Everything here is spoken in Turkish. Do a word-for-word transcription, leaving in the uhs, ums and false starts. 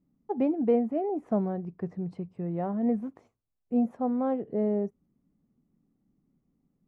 Ha, benim benzeyen insanlar dikkatimi çekiyor ya. Hani zıt insanlar e,